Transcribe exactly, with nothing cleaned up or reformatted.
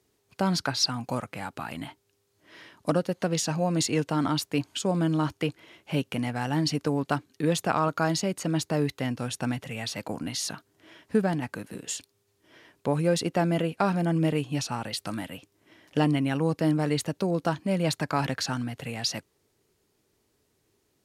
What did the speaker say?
Tanskassa on korkea paine. Odotettavissa huomisiltaan asti Suomenlahti, heikkenevää länsituulta, yöstä alkaen seitsemästä yhteentoista metriä sekunnissa. Hyvä näkyvyys. Pohjois-Itämeri, Ahvenanmeri ja Saaristomeri. Lännen ja luoteen välistä tuulta neljästä kahdeksaan metriä sekunnissa.